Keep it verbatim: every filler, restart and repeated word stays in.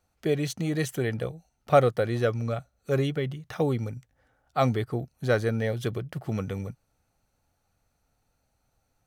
पेरिसनि रेस्टुरेन्टआव भारतारि जामुंआ ओरैबायदि थावैमोन, आं बेखौ जाजेननायाव जोबोद दुखु मोनदोंमोन।